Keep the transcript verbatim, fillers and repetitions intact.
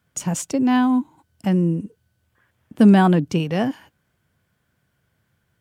test it now and the amount of data